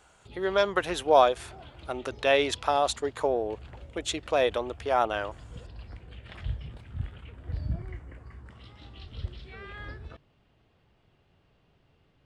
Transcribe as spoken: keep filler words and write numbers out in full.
He remembered his wife and the days past recall, which he played on the piano.